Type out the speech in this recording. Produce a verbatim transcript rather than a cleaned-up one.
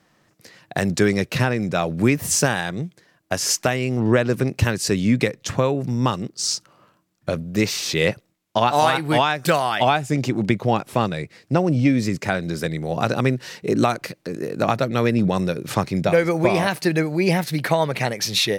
and doing a calendar with Sam, a staying relevant calendar. So you get twelve months of this shit. I, I, I would I, die. I think it would be quite funny. No one uses calendars anymore. I, I mean, it, like, I don't know anyone that fucking does. No, but we but... have to. We have to be car mechanics and shit.